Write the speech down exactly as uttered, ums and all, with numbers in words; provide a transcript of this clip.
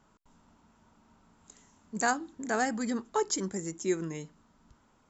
да давай будем очень позитивный